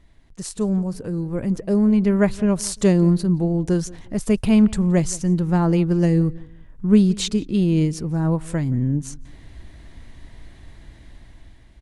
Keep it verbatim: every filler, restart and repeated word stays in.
The storm was over, and only the rattle of stones and boulders, as they came to rest in the valley below, reached the ears of our friends.